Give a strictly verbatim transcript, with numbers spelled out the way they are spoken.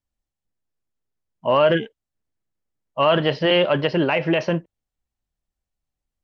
और और जैसे और जैसे लाइफ लेसन